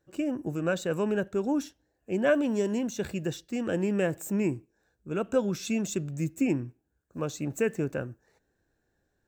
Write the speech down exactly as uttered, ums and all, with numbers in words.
ובמה שיבוא מן הפירוש, אינם עניינים שחידשתים אני מעצמי, ולא פירושים שבדיתים, כלומר שהמצאתי אותם.